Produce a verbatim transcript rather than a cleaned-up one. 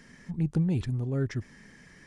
I don't need the meat in the larger